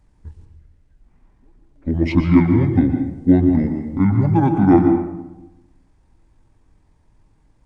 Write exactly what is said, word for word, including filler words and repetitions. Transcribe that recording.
¿Cómo sería el mundo cuando el mundo natural